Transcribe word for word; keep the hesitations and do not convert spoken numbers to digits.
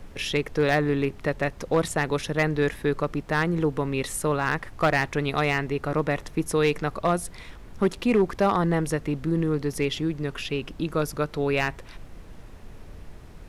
rendőrségtől előléptetett országos rendőrfőkapitány Lubomir Szolák karácsonyi ajándéka Robert Ficoéknak az, hogy kirúgta a Nemzeti Bűnüldözési Ügynökség igazgatóját,